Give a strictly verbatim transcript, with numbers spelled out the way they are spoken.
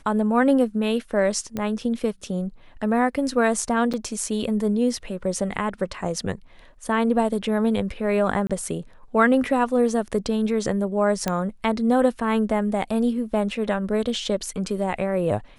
On the morning of May first, nineteen fifteen, Americans were astounded to see in the newspapers an advertisement, signed by the German Imperial Embassy, warning travelers of the dangers in the war zone and notifying them that any who ventured on British ships into that area